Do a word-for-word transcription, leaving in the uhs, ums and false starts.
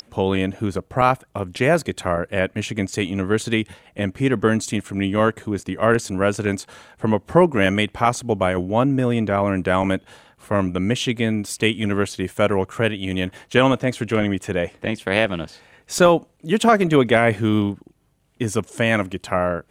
Polian, who's a prof of jazz guitar at Michigan State University, and Peter Bernstein from New York, who is the artist in residence from a program made possible by a one million dollars endowment from the Michigan State University Federal Credit Union. Gentlemen, thanks for joining me today. Thanks for having us. So you're talking to a guy who is a fan of guitar